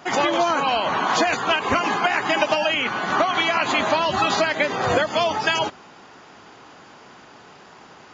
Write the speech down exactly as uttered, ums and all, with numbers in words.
sixty-one. Chestnut comes back into the lead. Kobayashi falls to second. They're both now